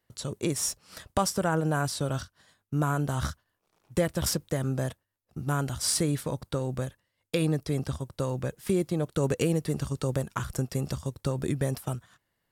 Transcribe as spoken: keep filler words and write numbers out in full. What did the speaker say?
het zo is. Pastorale nazorg, maandag dertig september, maandag zeven oktober, eenentwintig oktober, veertien oktober, eenentwintig oktober en achtentwintig oktober. U bent van